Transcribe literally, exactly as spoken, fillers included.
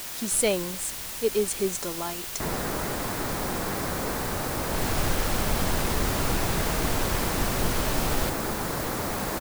He sings. It is his delight.